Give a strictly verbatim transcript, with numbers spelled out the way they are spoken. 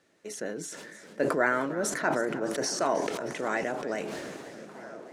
The ground was covered with the salt of dried-up lake.